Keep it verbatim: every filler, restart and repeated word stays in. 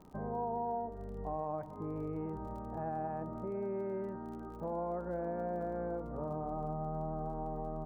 All are His and His forever.